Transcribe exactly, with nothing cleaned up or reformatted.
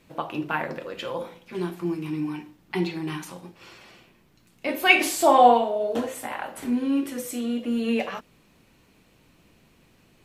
fucking fire, Billy Joel. You're not fooling anyone, and you're an asshole. It's like so sad to me to see the